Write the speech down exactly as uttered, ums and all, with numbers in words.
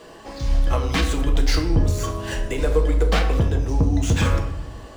I'm lucid with the truth. They never read the Bible in the news.